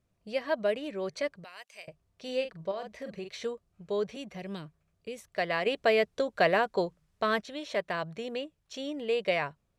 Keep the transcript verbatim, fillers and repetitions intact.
यह बड़ी रोचक बात है कि एक बौद्ध भिक्षु बोधिधर्मा इस कलारीपयत्तु कला को पाँचवीं शताब्दी में चीन ले गया।